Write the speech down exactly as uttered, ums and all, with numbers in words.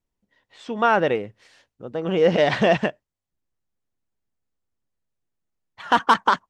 Su madre. No tengo ni idea.